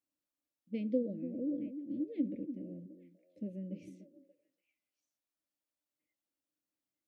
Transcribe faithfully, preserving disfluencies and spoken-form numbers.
Vendo aula? Não lembro dela fazendo isso.